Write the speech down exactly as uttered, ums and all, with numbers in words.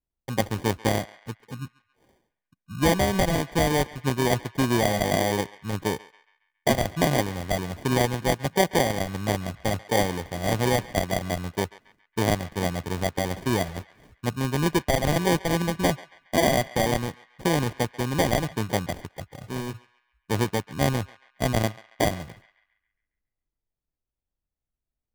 että ja me ymmärrän, että se on joskus niinku ehkä kivialalla ollut niinku paras mahdollinen väline. Silleen niinku, että me koko ajan niin mennään taas koulussa. On se jossain varmaan niinku tuhannen kilometrin satalla siellä. Mut niinku nykypäivänä mä muistan esimerkiksi me ala-asteella niin suunnistettiin, niin meillä annettiin kompassit takaa. Mm. Ja sit, et no niin, annahan